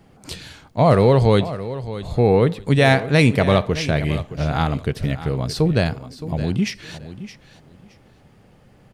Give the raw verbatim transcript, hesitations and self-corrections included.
Arról, hogy, Arról, hogy, hogy ugye hogy, leginkább ugye, a lakossági, lakossági államkötvényekről van szó, de amúgy is. Amúgy is.